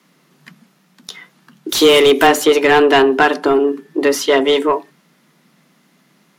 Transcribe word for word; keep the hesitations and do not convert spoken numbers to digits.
kie li pasis grandan parton de sia vivo.